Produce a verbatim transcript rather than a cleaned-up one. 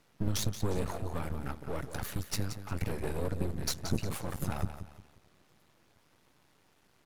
No se puede jugar una cuarta ficha alrededor de un espacio forzado.